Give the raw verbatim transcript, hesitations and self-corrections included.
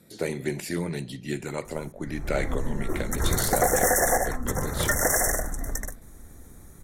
Questa invenzione gli diede la tranquillità economica necessaria per potersi